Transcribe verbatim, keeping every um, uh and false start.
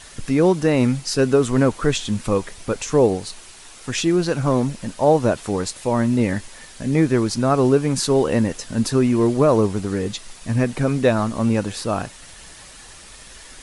But the old dame said those were no Christian folk, but trolls, for she was at home in all that forest far and near, and knew there was not a living soul in it until you were well over the ridge and had come down on the other side.